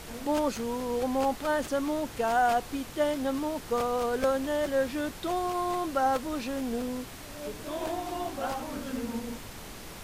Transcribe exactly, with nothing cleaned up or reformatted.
Bonjour mon prince, mon capitaine, mon colonel, je tombe à vos genoux. Je tombe à vos genoux.